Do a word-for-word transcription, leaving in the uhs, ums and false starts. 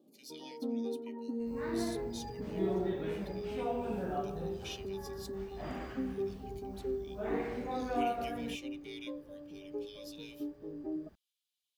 Fazeli, it's one of those people who's extremely important. She gets at school, and then you come to her and you don't give a shit about it, or about it positive.